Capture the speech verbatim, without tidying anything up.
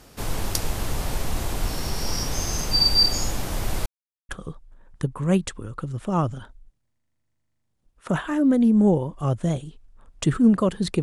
The great work of the Father. For how many more are they to whom God has given